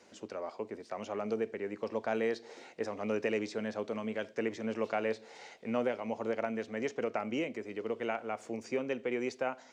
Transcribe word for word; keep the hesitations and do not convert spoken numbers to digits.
su trabajo. Que estamos hablando de periódicos locales, estamos hablando de televisiones autonómicas, televisiones locales, no de, a lo mejor de grandes medios, pero también, que decir, yo creo que la, la función del periodista